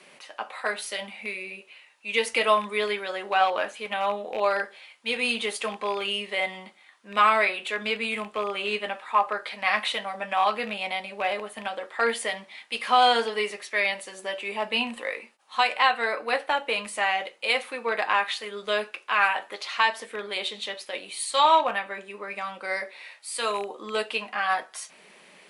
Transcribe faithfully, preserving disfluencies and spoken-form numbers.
a person who you just get on really, really well with, you know, or maybe you just don't believe in marriage, or maybe you don't believe in a proper connection or monogamy in any way with another person because of these experiences that you have been through. However, with that being said, if we were to actually look at the types of relationships that you saw whenever you were younger, so looking at